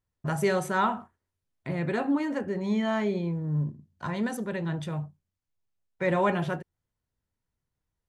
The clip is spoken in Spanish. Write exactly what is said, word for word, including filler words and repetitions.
fantasiosa, eh, pero es muy entretenida y mm, a mí me súper enganchó. Pero bueno, ya